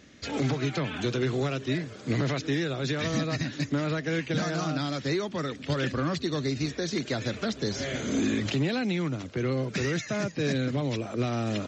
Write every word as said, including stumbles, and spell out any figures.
Un poquito, yo te voy a jugar a ti, no me fastidies, a ver si ahora me vas a, me vas a creer que no, le haga... No, no, te digo por, por el pronóstico que hiciste y que acertaste. Eh, quiniela ni una, pero, pero esta, te, vamos, la, la,